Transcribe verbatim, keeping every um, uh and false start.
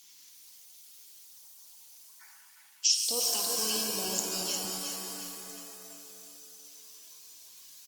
Что такое инвазия?